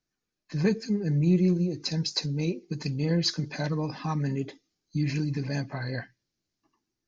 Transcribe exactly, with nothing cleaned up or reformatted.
The victim immediately attempts to mate with the nearest compatible hominid, usually the vampire.